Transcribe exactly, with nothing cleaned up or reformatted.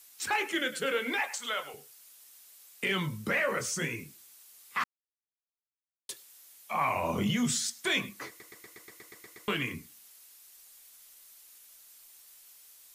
Taking it to the next level. Embarrassing. Oh, you stink.